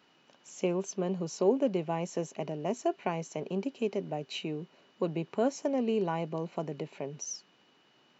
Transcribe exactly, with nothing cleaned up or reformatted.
Salesmen who sold the devices at a lesser price than indicated by Chew would be personally liable for the difference.